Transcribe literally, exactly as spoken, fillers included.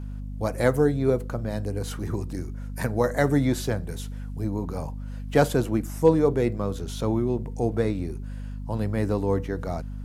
Whatever you have commanded us, we will do. And wherever you send us, we will go. Just as we fully obeyed Moses, so we will obey you. Only may the Lord your God